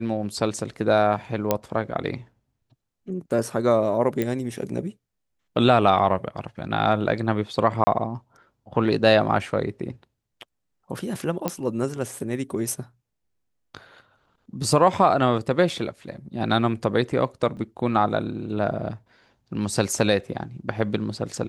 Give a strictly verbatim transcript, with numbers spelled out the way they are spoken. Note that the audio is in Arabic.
فيلم ومسلسل كده حلو اتفرج عليه. انت عايز حاجة عربي يعني مش أجنبي؟ لا لا، عربي عربي، انا الاجنبي بصراحة خلق ايديا معاه شويتين. هو في أفلام أصلا نازلة السنة دي كويسة؟ بصراحة انا ما بتابعش الافلام، يعني انا متابعتي اكتر بتكون على ال- المسلسلات، يعني بحب المسلسلات.